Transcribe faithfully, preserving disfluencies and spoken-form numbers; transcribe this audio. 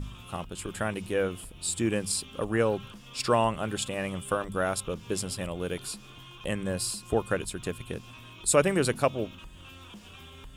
Compass. We're trying to give students a real strong understanding and firm grasp of business analytics in this four-credit certificate. So I think there's a couple